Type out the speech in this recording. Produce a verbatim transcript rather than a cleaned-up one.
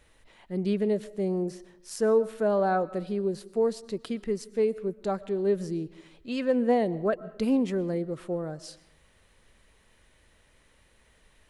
And even if things so fell out that he was forced to keep his faith with Doctor Livesey, even then, what danger lay before us?